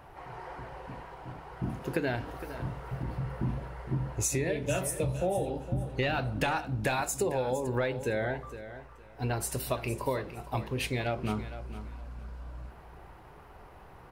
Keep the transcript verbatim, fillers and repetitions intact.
Look at that. Look at that. You see okay, it? That's the hole. Yeah, that that's the that's hole the right hole there. Right there. And that's the fucking cord. I'm pushing it up now.